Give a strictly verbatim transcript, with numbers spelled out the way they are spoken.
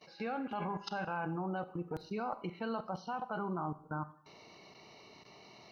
Sessions arrossegant una aplicació i fent-la passar per una altra.